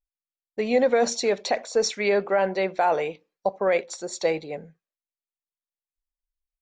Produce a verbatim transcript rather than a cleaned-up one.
The University of Texas Rio Grande Valley operates the stadium.